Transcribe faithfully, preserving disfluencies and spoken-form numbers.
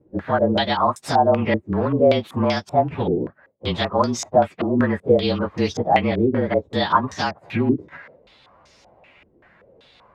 und fordern bei der Auszahlung des Wohngelds mehr Tempo. Hintergrund: Das Bauministerium befürchtet eine regelrechte Antragsflut